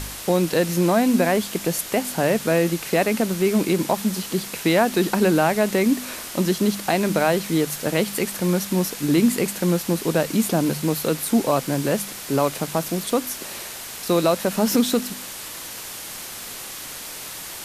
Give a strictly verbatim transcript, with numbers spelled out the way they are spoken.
Und äh, diesen neuen Bereich gibt es deshalb, weil die Querdenkerbewegung eben offensichtlich quer durch alle Lager denkt und sich nicht einem Bereich wie jetzt Rechtsextremismus, Linksextremismus oder Islamismus äh, zuordnen lässt, laut Verfassungsschutz. So laut Verfassungsschutz